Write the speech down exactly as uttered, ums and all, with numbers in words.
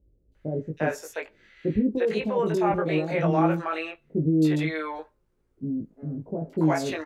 That's just like, the people at the top are being paid a lot of money to do question